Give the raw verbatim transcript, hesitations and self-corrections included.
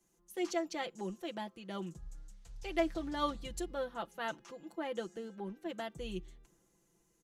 xây trang trại bốn phẩy ba tỷ đồng. Cách đây không lâu, YouTuber họ Phạm cũng khoe đầu tư bốn phẩy ba tỷ